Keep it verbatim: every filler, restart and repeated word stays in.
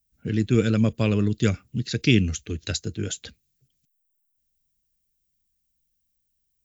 eli työelämäpalvelut, ja miksi sä kiinnostuit tästä työstä?